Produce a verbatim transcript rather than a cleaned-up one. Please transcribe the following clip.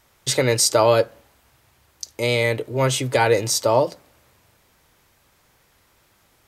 just going to install it. And once you've got it installed,